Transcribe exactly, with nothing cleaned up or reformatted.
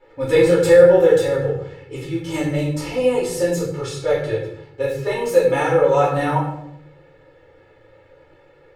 When things are terrible, they're terrible. If you can maintain a sense of perspective that things that matter a lot now